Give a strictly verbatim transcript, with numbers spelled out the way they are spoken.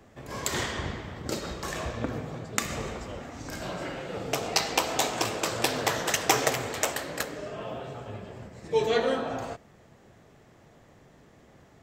Go Tiger!